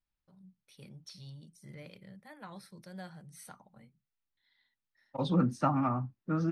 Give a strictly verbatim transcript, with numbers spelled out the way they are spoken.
田鸡之类的，但老鼠真的很少诶、老鼠很脏啊，就是